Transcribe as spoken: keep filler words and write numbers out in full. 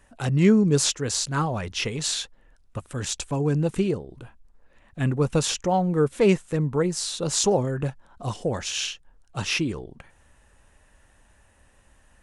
A new mistress now I chase, the first foe in the field, and with a stronger faith embrace a sword, a horse, a shield.